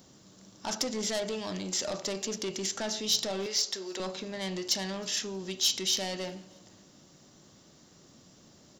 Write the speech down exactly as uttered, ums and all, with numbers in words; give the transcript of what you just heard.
After deciding on its objective, they discuss which stories to document and the channel through which to share them.